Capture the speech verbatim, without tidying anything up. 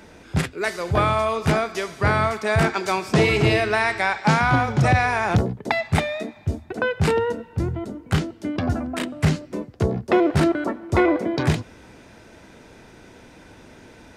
Like the walls of Gibraltar, I'm gonna stay here like an altar.